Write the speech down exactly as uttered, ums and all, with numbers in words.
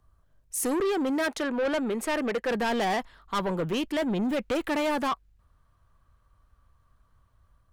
சூரிய மின்னாற்றல் மூலம் மின்சாரம் எடுக்கறதால அவங்க வீட்ல மின்வெட்டே கிடையாதாம்.